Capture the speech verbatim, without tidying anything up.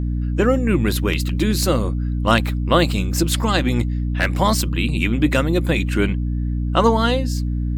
There are numerous ways to do so, like liking, subscribing, and possibly even becoming a patron. Otherwise,